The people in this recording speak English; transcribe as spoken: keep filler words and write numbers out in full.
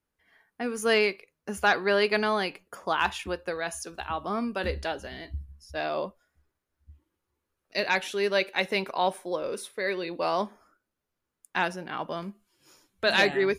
I was like, is that really gonna like clash with the rest of the album? But it doesn't. So it actually, like, I think all flows fairly well as an album. But yeah. I agree with